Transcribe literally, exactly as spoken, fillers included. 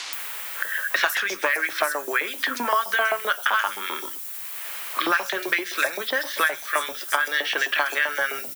is actually very far away to modern um, Latin-based languages, like from Spanish and Italian and